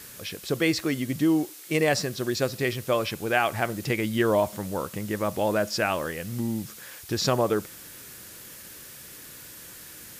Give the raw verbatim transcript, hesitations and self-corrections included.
So basically, you could do, in essence, a resuscitation fellowship without having to take a year off from work and give up all that salary and move to some other